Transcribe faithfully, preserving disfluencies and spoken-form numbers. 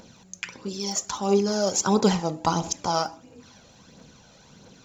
Oh yes, toilets. I want to have a bathtub.